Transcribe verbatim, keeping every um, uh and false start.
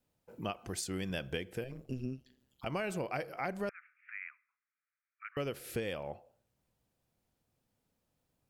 not pursuing that big thing, mm-hmm. I might as well. I, I'd rather fail. I'd rather fail